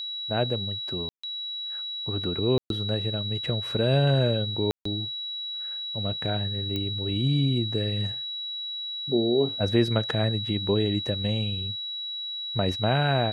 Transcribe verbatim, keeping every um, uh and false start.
Nada muito gorduroso, né? Geralmente é um frango ou uma carne ali moída. Boa. Às vezes uma carne de boi ali também mais magra,